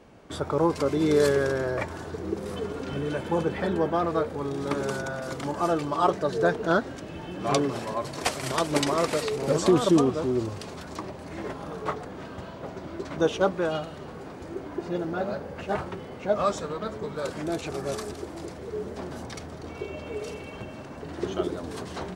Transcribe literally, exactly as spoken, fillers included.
الشكروطة دي من الأكواب الحلوة برضك، والمنقار المقرطس ده ها؟ العظم المقرطس. العظم المقرطس. سيب سيب سيب. ده شاب يا سيدنا ماجد؟ شاب؟ شاب؟ اه شبابات كلها. كلها شبابات.